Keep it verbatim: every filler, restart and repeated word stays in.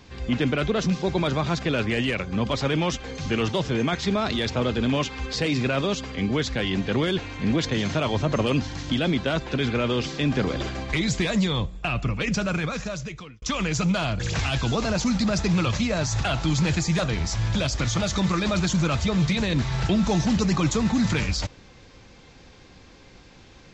Y temperaturas un poco más bajas que las de ayer. No pasaremos de los doce de máxima y a esta hora tenemos seis grados en Huesca y en Teruel, en Huesca y en Zaragoza, perdón, y la mitad, tres grados en Teruel. Este año, aprovecha las rebajas de Colchones Aznar. Acomoda las últimas tecnologías a tus necesidades. Las personas con problemas de sudoración tienen un conjunto de colchón Coolfresh